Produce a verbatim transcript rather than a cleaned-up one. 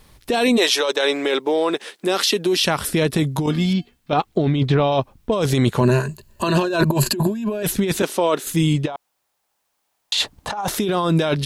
در این اجرا در این ملبورن نقش دو شخصیت گلی و امید را بازی می کنند. آنها در گفتگویی با اس بی اس فارسی در تأثیر آن در